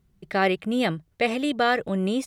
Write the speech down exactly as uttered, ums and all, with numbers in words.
कार्यक नियम पहली बार उन्नीस